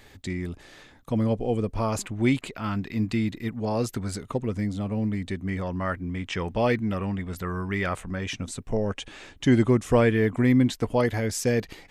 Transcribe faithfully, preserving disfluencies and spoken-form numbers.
deal coming up over the past week, and indeed it was. There was a couple of things. Not only did Micheál Martin meet Joe Biden, not only was there a reaffirmation of support to the Good Friday Agreement. The White House said